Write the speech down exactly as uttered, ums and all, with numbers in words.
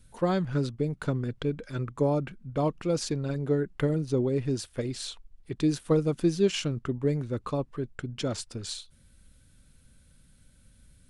Crime has been committed, and God, doubtless in anger, turns away his face. It is for the physician to bring the culprit to justice.